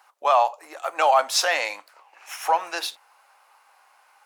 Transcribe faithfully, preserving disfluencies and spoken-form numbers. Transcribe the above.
Well, no, I'm saying from this